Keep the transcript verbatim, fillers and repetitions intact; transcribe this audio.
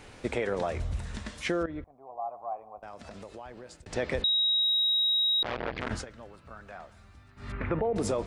Decatur Light. Sure, you can do a lot of riding without them, but why risk the ticket? The turn signal was burned out. If the bulb is okay,